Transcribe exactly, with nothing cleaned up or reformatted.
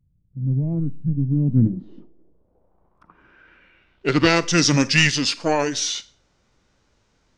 from the waters to the wilderness. At the baptism of Jesus Christ,